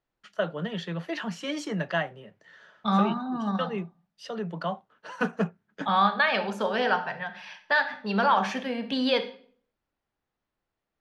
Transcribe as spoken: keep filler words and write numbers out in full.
在国内是一个非常先进的概念，所以效哦。率效率不高。哦，那也无所谓了，反正那你们老师对于毕业